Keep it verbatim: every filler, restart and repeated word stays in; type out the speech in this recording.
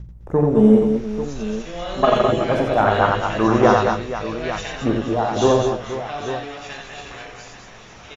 พรุ่งนี้วันหยุดราชการนะรู้หรือยังหยุดด้วย